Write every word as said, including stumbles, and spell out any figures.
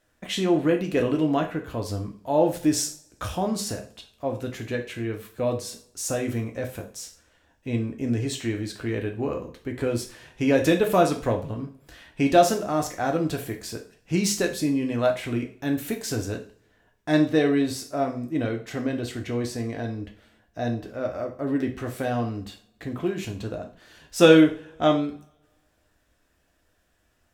actually already get a little microcosm of this concept of the trajectory of God's saving efforts in, in the history of his created world, because he identifies a problem. He doesn't ask Adam to fix it. He steps in unilaterally and fixes it. And there is, um, you know, tremendous rejoicing and and a, a really profound conclusion to that. So um,